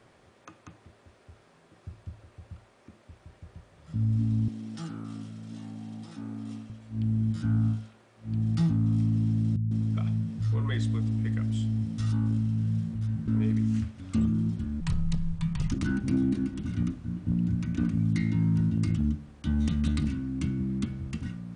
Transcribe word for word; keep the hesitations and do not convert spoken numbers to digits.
One way to split the pickups. Maybe.